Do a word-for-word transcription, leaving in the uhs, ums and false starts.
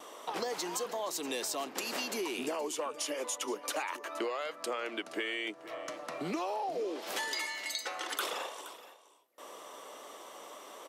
Legends of Awesomeness on D V D. Now's our chance to attack. Do I have time to pee? No!